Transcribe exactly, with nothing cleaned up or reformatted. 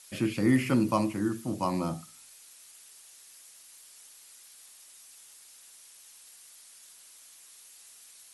是谁是胜方，谁是负方呢？